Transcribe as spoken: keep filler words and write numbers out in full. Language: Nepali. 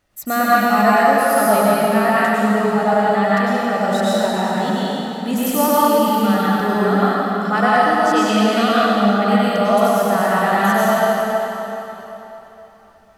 स्मार्ट भारतको सबैभन्दा ठुलो भरतनाट्यम प्रदर्शनका लागि विश्व कीर्तिमान तोड्न भारतको चेन्नईमा उन्नाइस दस हजार डान्सर